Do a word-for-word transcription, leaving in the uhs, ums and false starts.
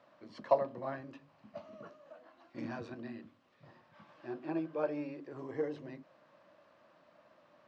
is colorblind. He has a need. And anybody who hears me